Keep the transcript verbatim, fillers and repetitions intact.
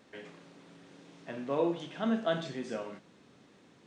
And lo, he cometh unto his own,